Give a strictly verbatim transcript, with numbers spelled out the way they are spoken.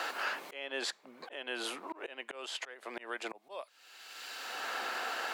and is and is and it goes straight from the original book.